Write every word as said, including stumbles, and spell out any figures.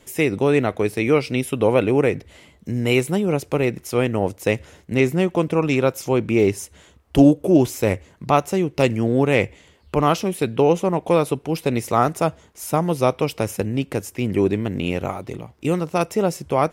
deset godina koji se još nisu doveli u red, ne znaju rasporediti svoje novce, ne znaju kontrolirati svoj bijes, tuku se, bacaju tanjure, ponašaju se doslovno kao da su pušteni s lanca samo zato što se nikad s tim ljudima nije radilo. I onda ta cijela situacija